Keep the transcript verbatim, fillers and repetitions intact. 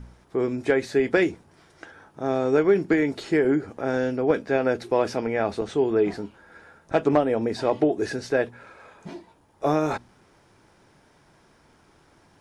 from J C B. Uh, they were in B and Q, and I went down there to buy something else. I saw these and had the money on me, so I bought this instead. Uh,